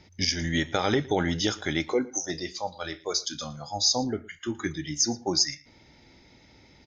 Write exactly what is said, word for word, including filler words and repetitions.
Je lui ai parlé pour lui dire que l'école pouvait défendre les postes dans leur ensemble plutôt que de les opposer.